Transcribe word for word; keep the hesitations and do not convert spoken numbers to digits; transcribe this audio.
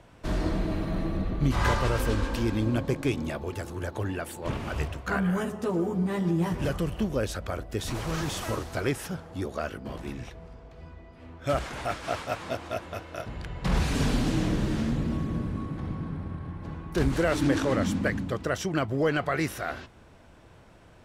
Mi caparazón tiene una pequeña bolladura con la forma de tu cara. Ha muerto un aliado. La tortuga esa parte es igual, es fortaleza y hogar móvil. Tendrás mejor aspecto tras una buena paliza.